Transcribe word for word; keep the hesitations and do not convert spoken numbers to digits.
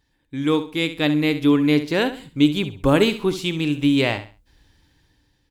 लोकें कन्नै जुड़ने च मिगी बड़ी खुशी मिलदी ऐ।